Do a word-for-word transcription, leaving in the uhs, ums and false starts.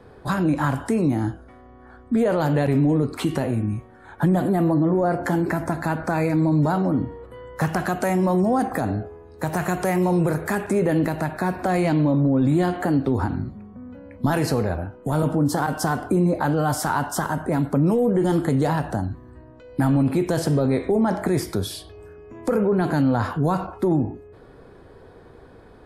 rohani. Artinya, biarlah dari mulut kita ini hendaknya mengeluarkan kata-kata yang membangun, kata-kata yang menguatkan, kata-kata yang memberkati, dan kata-kata yang memuliakan Tuhan. Mari saudara, walaupun saat-saat ini adalah saat-saat yang penuh dengan kejahatan, namun kita sebagai umat Kristus, pergunakanlah waktu